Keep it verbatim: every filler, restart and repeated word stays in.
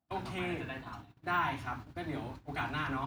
โอเคจะได้ถามได้ครับก็เดี๋ยวโอกาสหน้าเนาะ